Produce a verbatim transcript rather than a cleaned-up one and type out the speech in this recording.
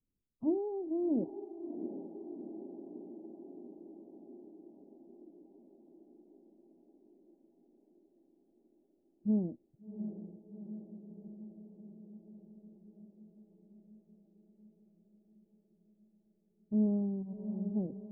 ああ、はい。はい。うーん、はい。